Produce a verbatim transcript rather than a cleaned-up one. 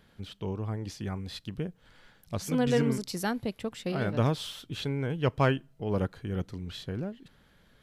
hangisi doğru, hangisi yanlış gibi. Aslında sınırlarımızı bizim, çizen pek çok şey. Yani evet. Daha işin yapay olarak yaratılmış şeyler.